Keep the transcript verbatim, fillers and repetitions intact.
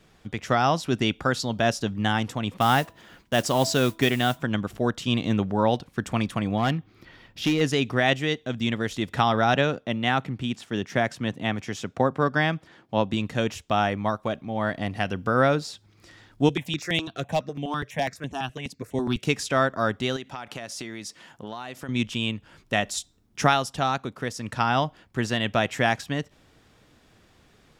Olympic trials with a personal best of nine twenty-five. That's also good enough for number fourteen in the world for twenty twenty-one. She is a graduate of the University of Colorado and now competes for the Tracksmith Amateur Support Program while being coached by Mark Wetmore and Heather Burrows. We'll be featuring a couple more Tracksmith athletes before we kickstart our daily podcast series live from Eugene. That's Trials Talk with Chris and Kyle, presented by Tracksmith.